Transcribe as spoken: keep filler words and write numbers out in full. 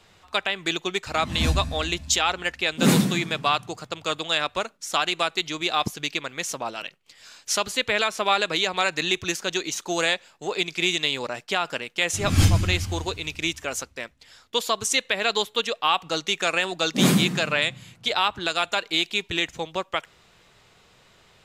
आपका टाइम बिल्कुल भी खराब नहीं होगा। ओनली चार मिनट के अंदर दोस्तों ये मैं बात को खत्म कर दूंगा। यहाँ पर सारी बातें जो भी आप सभी के मन में सवाल आ रहे हैं। सबसे पहला सवाल है भैया, हमारा दिल्ली पुलिस का जो स्कोर है वो इंक्रीज नहीं हो रहा है, क्या करें, कैसे हम अपने स्कोर को इंक्रीज कर सकते हैं। तो सबसे पहला दोस्तों जो आप गलती कर रहे हैं वो गलती ये कर रहे हैं कि आप लगातार एक ही प्लेटफॉर्म पर